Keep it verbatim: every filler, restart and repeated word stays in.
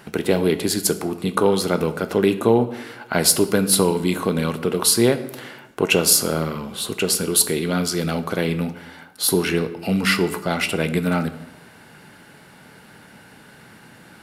Priťahuje tisíce pútnikov z radov katolíkov aj stúpencov východnej ortodoxie. Počas súčasnej ruskej invázie na Ukrajinu slúžil omšu v kláštore generálny